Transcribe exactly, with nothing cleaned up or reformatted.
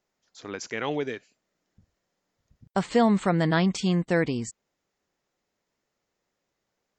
So let's get on with it. A film from the nineteen thirties.